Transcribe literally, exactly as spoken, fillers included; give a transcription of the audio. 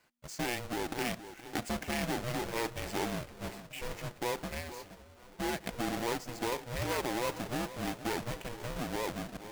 saying that, hey, it's okay that we don't have these other future properties. They can put a license out. We have a lot to work with, but we can do a lot with